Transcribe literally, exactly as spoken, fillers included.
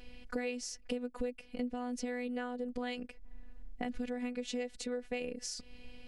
Grace gave a quick, involuntary nod and blank, and put her handkerchief to her face.